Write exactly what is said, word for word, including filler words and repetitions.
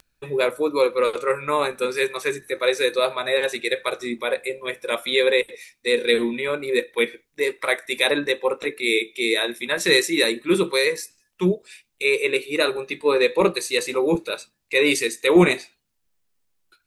jugar fútbol, pero otros no. Entonces, no sé si te parece de todas maneras, si quieres participar en nuestra fiebre de reunión y después de practicar el deporte que, que al final se decida. Incluso puedes tú eh, elegir algún tipo de deporte si así lo gustas. ¿Qué dices? ¿Te unes?